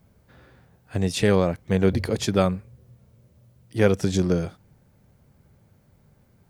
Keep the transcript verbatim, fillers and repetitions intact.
Hani şey olarak melodik açıdan yaratıcılığı.